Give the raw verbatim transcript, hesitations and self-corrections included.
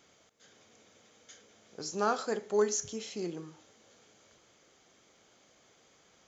знахарь польский фильм